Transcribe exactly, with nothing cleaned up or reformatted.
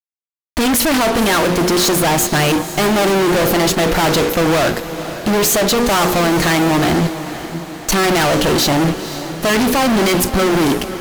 Thanks for helping out with the dishes last night and letting me go finish my project for work. You're such a thoughtful and kind woman. Time allocation. thirty-five minutes per week.